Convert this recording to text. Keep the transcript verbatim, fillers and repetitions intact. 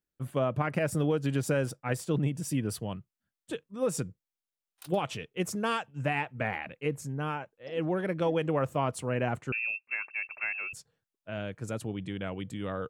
uh, Podcast in the Woods who just says, I still need to see this one. Just, listen, watch it. It's not that bad. It's not. And we're going to go into our thoughts right after, because uh, that's what we do now. We do our